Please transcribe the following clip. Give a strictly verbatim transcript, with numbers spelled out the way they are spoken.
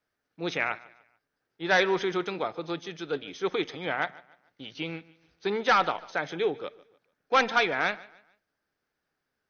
目前啊，一带一路税收征管合作机制的理事会成员已经增加到三十六个，观察员